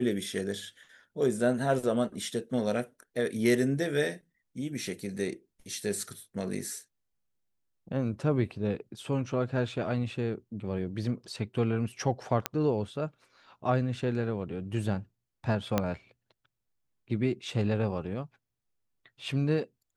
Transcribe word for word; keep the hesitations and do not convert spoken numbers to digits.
bir şeydir. O yüzden her zaman işletme olarak e, yerinde ve iyi bir şekilde işte sıkı tutmalıyız. Yani tabii ki de sonuç olarak her şey aynı şeye varıyor. Bizim sektörlerimiz çok farklı da olsa aynı şeylere varıyor. Düzen, personel gibi şeylere varıyor. Şimdi